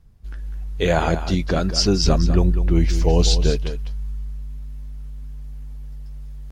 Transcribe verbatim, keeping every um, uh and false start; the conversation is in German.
Er hat die ganze Sammlung durchforstet.